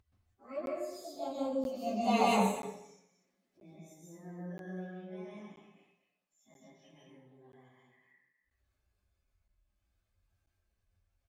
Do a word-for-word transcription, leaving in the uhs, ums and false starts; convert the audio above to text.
Once you get into the desk, there's no going back, said the Dragonfly.